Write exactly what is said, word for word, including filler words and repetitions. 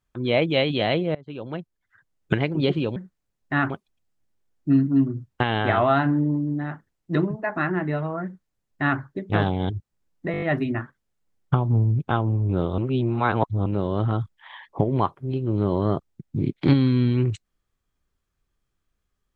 dễ dễ dễ ờ, sử dụng ấy, mình thấy cũng dễ sử dụng. À, ừ, ừ. Kiểu à, ờ, đúng đáp án là được thôi. À, tiếp tục. à Đây là gì nào? ong ong ngựa với mai ngựa ngựa hả, hổ mật với ngựa. Ừm,